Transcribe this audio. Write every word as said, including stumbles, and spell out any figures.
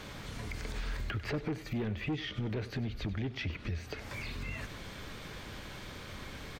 Du zappelst wie ein Fisch, nur dass du nicht so glitschig bist.